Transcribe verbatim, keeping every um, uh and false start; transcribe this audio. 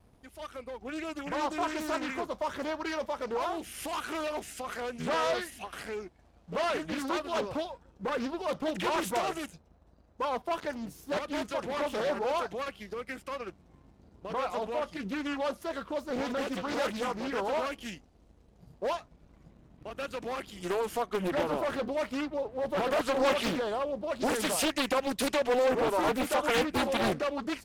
You fucking dog. What are you gonna do? What are you gonna do? Fucking son, you got the fucking here. What are you gonna fucking do? Oh fucking, oh fucking, right? Fucking. Right, you look like Paul. Right, you look like Paul Bosch, bro. Bro, I'll fucking slap you fucking across the head, right? Don't get started. Bro, I'll fucking give you one second across the head, make you breathe out your here, right? What? My dad's a blocky, you don't fucking me, brother. That's a fucking blocky? What, what, what, that's a blocky. What's the Sydney double two double O, brother? I'll be fucking eight people in. Double dicks.